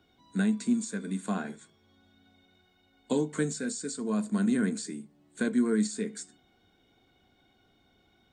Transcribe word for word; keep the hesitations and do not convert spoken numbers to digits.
nineteen seventy-five. O Princess Sisawath Maniringsi, February sixth,